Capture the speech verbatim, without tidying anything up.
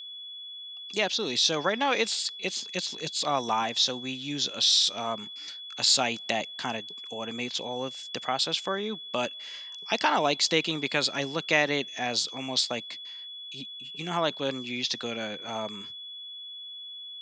Yeah, absolutely. So right now it's it's it's it's uh, live. So we use a s- um, a site that kind of automates all of the process for you. But I kind of like staking because I look at it as almost like y- you know how like when you used to go to um,